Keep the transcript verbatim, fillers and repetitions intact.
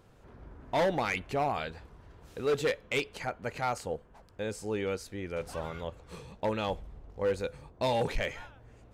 Oh my god. It legit ate ca the castle. And it's the U S B that's on. Look. Oh no. Where is it? Oh, okay.